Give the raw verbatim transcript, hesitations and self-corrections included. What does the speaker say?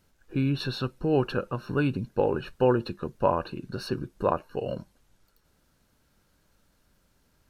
He is a supporter of leading Polish political party, the Civic Platform.